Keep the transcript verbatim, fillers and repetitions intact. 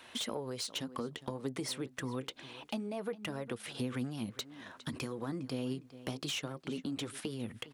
She always chuckled over this retort and never tired of hearing it, until one day Betty sharply interfered.